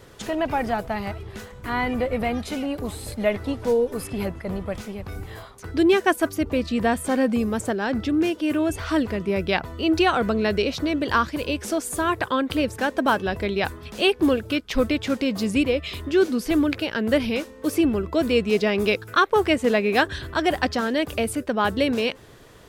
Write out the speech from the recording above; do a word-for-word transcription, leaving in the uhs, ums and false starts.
मुश्किल में पड़ जाता है एंड इवेंचुअली उस लड़की को उसकी हेल्प करनी पड़ती है। दुनिया का सबसे पेचीदा सरहदी मसला जुम्मे के रोज हल कर दिया गया। इंडिया और बांग्लादेश ने बिलाखिर एक सौ साठ एन्क्लेव्स का तबादला कर लिया। एक मुल्क के छोटे छोटे जजीरे जो दूसरे मुल्क के अंदर हैं, उसी मुल्क को दे दिए जाएंगे। आपको कैसे लगेगा अगर अचानक ऐसे तबादले में